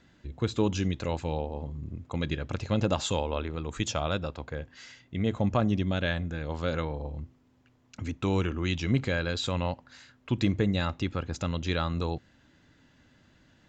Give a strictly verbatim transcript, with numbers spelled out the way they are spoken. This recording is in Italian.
Quest'oggi mi trovo, come dire, praticamente da solo a livello ufficiale, dato che i miei compagni di merende, ovvero Vittorio, Luigi e Michele, sono tutti impegnati perché stanno girando